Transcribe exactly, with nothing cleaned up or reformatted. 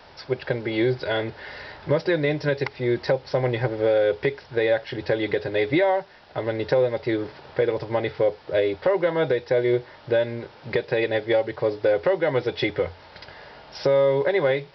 which can be used. And mostly on the internet, if you tell someone you have a P I C, they actually tell you get an A V R, and when you tell them that you've paid a lot of money for a programmer, they tell you then get an A V R because the programmers are cheaper. So anyway,